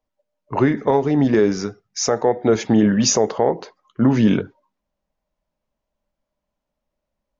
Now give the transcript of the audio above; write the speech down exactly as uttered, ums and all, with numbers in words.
Rue Henri Millez, cinquante-neuf mille huit cent trente Louvil